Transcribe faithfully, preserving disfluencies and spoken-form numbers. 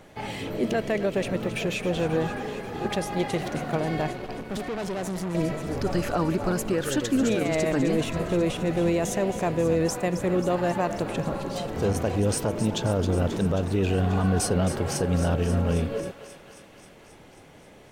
I dlatego żeśmy tu przyszły, żeby uczestniczyć w tych kolędach. Śpiewać razem z nimi. Tutaj w auli po raz pierwszy, czy już byliście Panie? Byłyśmy, byłyśmy, były jasełka, były występy ludowe, warto przychodzić. To jest taki ostatni czas, a tym bardziej, że mamy senatów, seminarium, no i